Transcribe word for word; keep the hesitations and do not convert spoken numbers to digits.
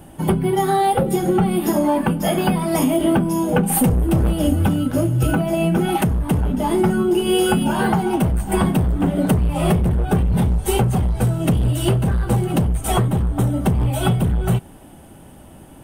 जब मैं हवा की दरिया लहरूं, सोने की गोटी गले में हाथ डालूंगी, पावन बचका दामन पे टट्टी चलूंगी, पावन बचका दामन पे।